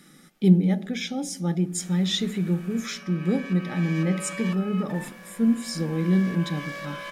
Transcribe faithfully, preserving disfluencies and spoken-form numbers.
Im Erdgeschoss war die zweischiffige Hofstube mit einem Netzgewölbe auf fünf Säulen untergebracht.